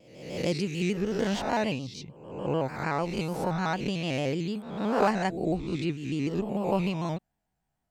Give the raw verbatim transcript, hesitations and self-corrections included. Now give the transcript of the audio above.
é de vidro transparente. No local tem o formato em L, um guarda-corpo de vidro com corrimão